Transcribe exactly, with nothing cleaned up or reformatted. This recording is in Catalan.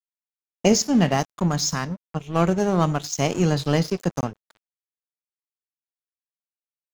És venerat com a sant per l'Orde de la Mercè i l'Església catòlica.